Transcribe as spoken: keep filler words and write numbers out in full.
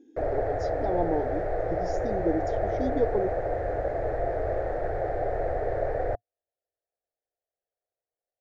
Consigliava modi di distinguere il suicidio con il